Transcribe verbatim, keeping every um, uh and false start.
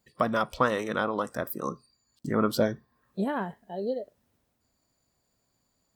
by not playing, and I don't like that feeling. You know what I'm saying? Yeah, I get it.